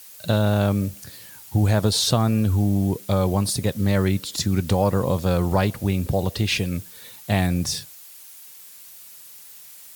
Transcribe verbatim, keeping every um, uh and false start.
um, who have a son who uh, wants to get married to the daughter of a right-wing politician, and